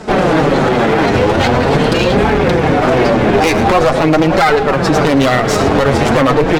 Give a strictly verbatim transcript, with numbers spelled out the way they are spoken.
E cosa fondamentale per un sistema, per un sistema doppio